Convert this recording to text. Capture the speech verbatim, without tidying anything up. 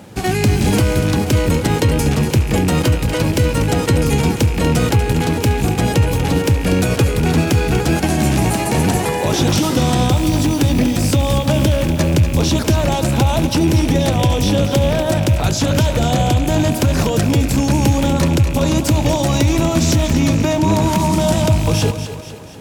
عاشق شدم یه جوری بی سابقه، عاشق تر از هر کی میگه عاشقه. هر چقدرم دلت بخواد میتونم پای تو با این عاشقی بمونم. عاشق